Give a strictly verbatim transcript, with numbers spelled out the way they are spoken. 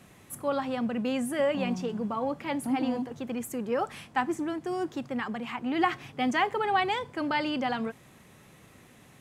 Sekolah yang berbeza yang cikgu bawakan sekali uh-huh. untuk kita di studio. Tapi sebelum tu kita nak berehat dululah dan jangan ke mana-mana, kembali dalam